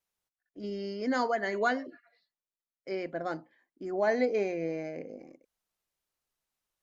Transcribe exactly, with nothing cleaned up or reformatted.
Y no, bueno, igual, eh, perdón, igual eh,